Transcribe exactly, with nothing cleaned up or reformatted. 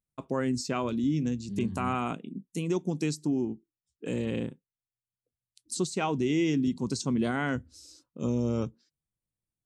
rapport inicial ali, né? De tentar uhum. entender o contexto é, social dele, contexto familiar. Uh,